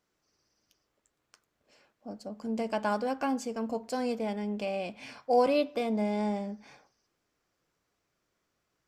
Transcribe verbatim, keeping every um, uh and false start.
맞아. 근데 가 나도 약간 지금 걱정이 되는 게 어릴 때는